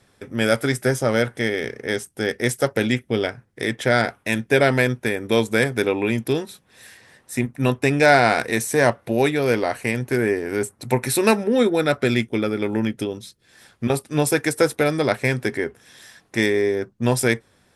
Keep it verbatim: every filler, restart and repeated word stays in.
Me da tristeza ver que este, esta película, hecha enteramente en dos D de los Looney Tunes, sim- no tenga ese apoyo de la gente de, de esto, porque es una muy buena película de los Looney Tunes. No, no sé qué está esperando la gente, que, que no sé,